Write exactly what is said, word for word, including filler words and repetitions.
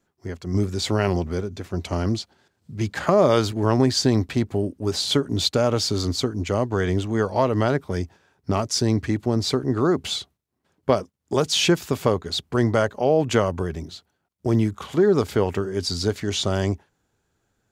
We have to move this around a little bit at different times. Because we're only seeing people with certain statuses and certain job ratings, we are automatically not seeing people in certain groups. But let's shift the focus, bring back all job ratings. When you clear the filter, it's as if you're saying,